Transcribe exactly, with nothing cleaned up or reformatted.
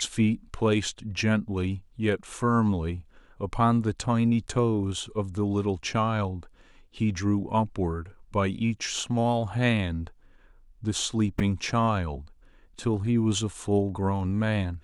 its feet placed gently yet firmly upon the tiny toes of the little child, he drew upward by each small hand the sleeping child till he was a full-grown man.